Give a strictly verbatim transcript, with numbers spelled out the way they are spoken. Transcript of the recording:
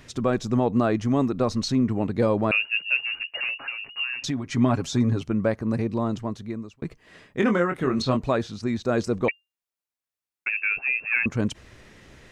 Debates of the modern age, and one that doesn't seem to want to go away, which you might have seen has been back in the headlines once again this week. In America and some places these days, they've got trans